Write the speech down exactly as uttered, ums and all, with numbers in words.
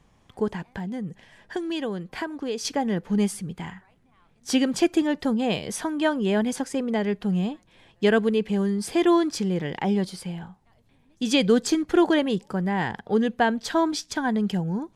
답하는 흥미로운 탐구의 시간을 보냈습니다. 지금 채팅을 통해 성경 예언 해석 세미나를 통해 여러분이 배운 새로운 진리를 알려주세요. 이제 놓친 프로그램이 있거나 오늘 밤 처음 시청하는 경우